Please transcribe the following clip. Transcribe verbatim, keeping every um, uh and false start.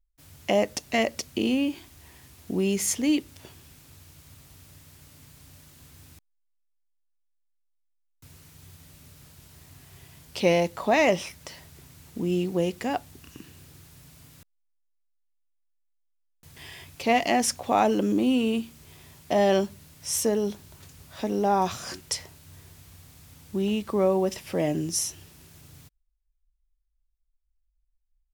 Et, et, e, we sleep. Que quelt, we wake up. Que es qual mi el sil halacht, we grow with friends.